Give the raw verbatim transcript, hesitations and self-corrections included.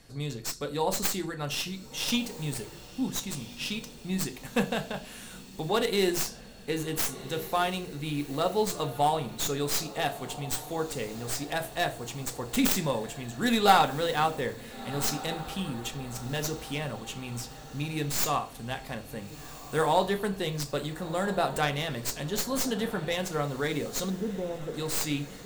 music, but you'll also see it written on sheet, sheet music. Ooh, excuse me, sheet music. But what it is, is it's defining the levels of volume. So you'll see F, which means forte, and you'll see F F, which means fortissimo, which means really loud and really out there, and you'll see M P, which means mezzo piano, which means medium soft, and that kind of thing. They're all different things, but you can learn about dynamics and just listen to different bands that are on the radio. Some of the good bands that you'll see